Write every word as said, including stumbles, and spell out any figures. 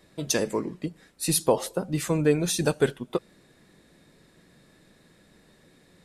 Nei già evoluti, si sposta diffondendosi dappertutto.